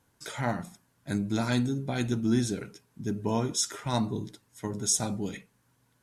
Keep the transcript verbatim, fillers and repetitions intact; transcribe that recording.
scarf, and blinded by the blizzard, the boy scrambled for the subway.